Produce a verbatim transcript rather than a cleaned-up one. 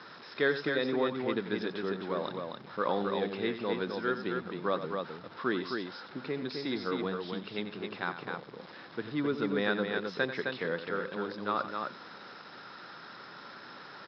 Scarcely anyone paid a visit to her dwelling, her only occasional visitor being her brother, a priest, who came to see her when he came to the capital. But he was a man of eccentric character and was not